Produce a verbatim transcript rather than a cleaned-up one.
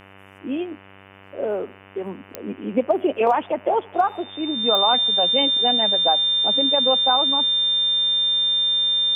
E, uh, eu, e depois, assim, eu acho que até os próprios filhos biológicos da gente, né, não é verdade? Nós temos que adotar os nossos